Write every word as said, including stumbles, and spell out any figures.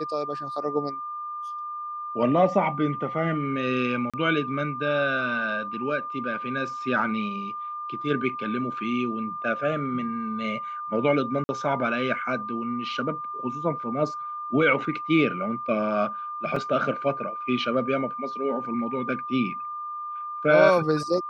طيب عشان اخرجه منه؟ والله يا صاحبي انت فاهم إيه، موضوع الادمان ده دلوقتي بقى في ناس يعني كتير بيتكلموا فيه، وانت فاهم ان إيه، موضوع الادمان ده صعب على اي حد، وان الشباب خصوصا في مصر وقعوا فيه كتير. لو انت لاحظت اخر فترة في شباب ياما في مصر وقعوا في الموضوع ده كتير. ف اه بالذات